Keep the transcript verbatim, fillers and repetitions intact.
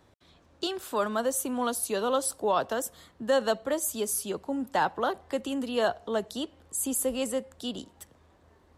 Informe de simulació de les quotes de depreciació comptable que tindria l'equip si s'hagués adquirit.